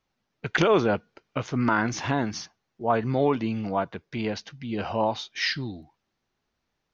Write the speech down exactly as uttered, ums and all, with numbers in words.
A close-up of a man's hands while molding what appears to be a horse shoe.